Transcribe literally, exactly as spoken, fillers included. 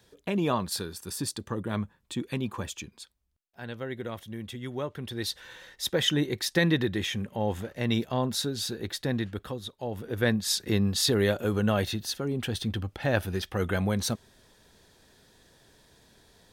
any answers, the sister programme, to any questions. And a very good afternoon to you. Welcome to this specially extended edition of Any Answers, extended because of events in Syria overnight. It's very interesting to prepare for this programme when some...